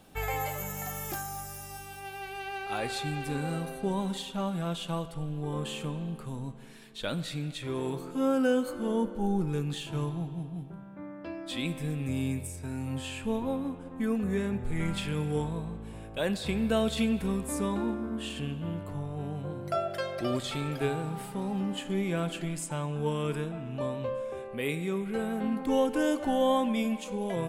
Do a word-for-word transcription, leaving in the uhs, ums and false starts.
爱情的火烧呀烧痛我胸口，伤心酒喝了后不能收。记得你曾说永远陪着我，但情到尽头总是空。无情的风吹呀吹散我的梦，没有人躲得过命捉